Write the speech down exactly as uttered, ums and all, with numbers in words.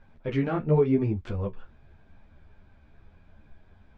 I do not know what you mean, Philip.